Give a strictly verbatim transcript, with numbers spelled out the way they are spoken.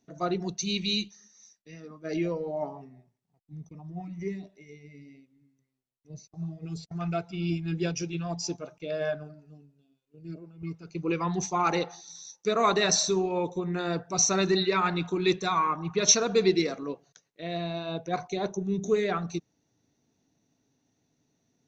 per vari motivi, eh, vabbè, io ho comunque una moglie e non siamo, non siamo andati nel viaggio di nozze perché non, non, non era una meta che volevamo fare, però adesso con il passare degli anni, con l'età, mi piacerebbe vederlo, eh, perché comunque anche